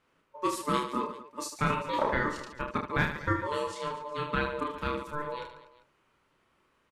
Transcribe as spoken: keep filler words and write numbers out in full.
This vehicle was currently housed at the Blackburn Museum in Melbourne, California.